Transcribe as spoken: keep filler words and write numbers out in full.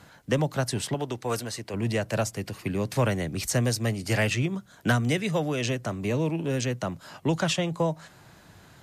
demokraciu, slobodu, povedzme si to ľudia teraz v tejto chvíli otvorene. My chceme zmeniť režim, nám nevyhovuje, že je tam Bieloru, že je tam Lukašenko.